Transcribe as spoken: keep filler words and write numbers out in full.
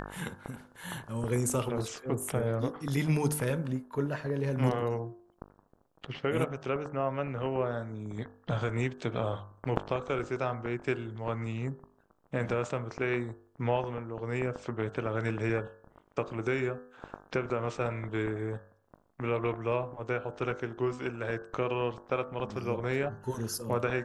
هو غني صاحبه بس شوية، بس كنت آه، ليه المود، فاهم؟ ليه كل حاجة ليها المود بتاعها. آه، الفكرة في ترافيس نوعا ما إن هو يعني أغانيه بتبقى مبتكرة زيادة عن بقية المغنيين. يعني أنت مثلا بتلاقي معظم الأغنية في بقية الأغاني اللي هي التقليدية تبدأ مثلا ب بلا بلا بلا، وده يحط لك الجزء اللي هيتكرر ثلاث مرات في بالظبط الأغنية، الكورس، اه. وده